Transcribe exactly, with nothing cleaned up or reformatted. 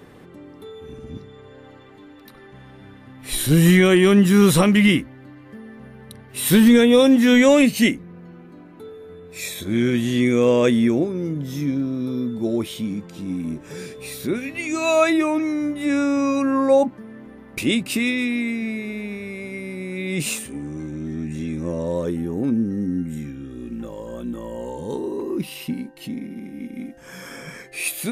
羊がよんじゅうさんびき。羊がよんじゅうよんひき。羊がよんじゅうごひき。羊がよんじゅうろっぴき。羊がよんじゅうななひき。